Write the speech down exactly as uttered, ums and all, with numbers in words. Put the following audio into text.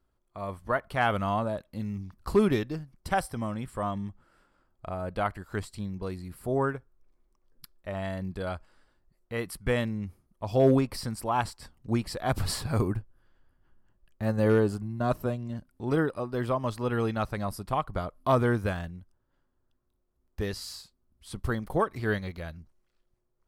of Brett Kavanaugh that included testimony from uh, Doctor Christine Blasey Ford. And uh, it's been a whole week since last week's episode, and there is nothing, liter- there's almost literally nothing else to talk about other than this Supreme Court hearing again.